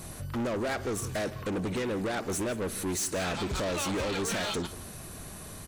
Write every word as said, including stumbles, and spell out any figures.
No, rap was, at in the beginning, rap was never freestyle because you always have to